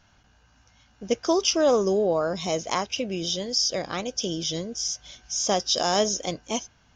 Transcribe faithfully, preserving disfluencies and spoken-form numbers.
The cultural lore has attributions or annotations such as an ethnic